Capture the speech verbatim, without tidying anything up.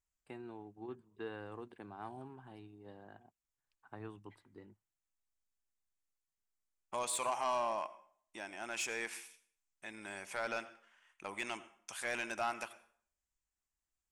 كان وجود آه، رودري معاهم هي هيظبط الدنيا. هو الصراحة يعني أنا شايف إن فعلا لو جينا نتخيل إن ده عندك